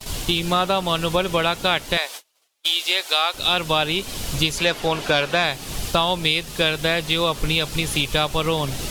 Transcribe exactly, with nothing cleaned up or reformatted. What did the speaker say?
टीमा दा मनोबल बड़ा घट्ट है की जे गाहक हर बारी जिसलै फोन करदा है तां ओह् मेद करदा है जे ओह् अपनी अपनी सीटा पर होन।